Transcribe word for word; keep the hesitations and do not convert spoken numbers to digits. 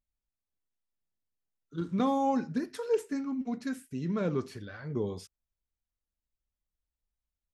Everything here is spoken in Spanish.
No, de hecho les tengo mucha estima a los chilangos.